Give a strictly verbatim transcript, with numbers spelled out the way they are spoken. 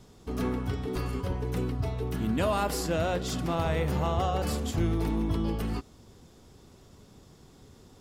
You know I've searched my heart true.